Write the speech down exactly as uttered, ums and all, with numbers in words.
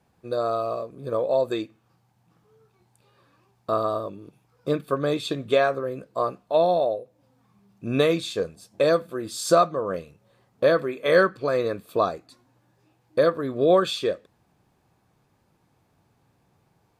uh, you know, all the um, information gathering on all nations, every submarine, every airplane in flight, every warship.